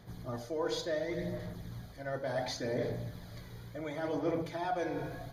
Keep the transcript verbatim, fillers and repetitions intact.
our forestay and our backstay. And we have a little cabin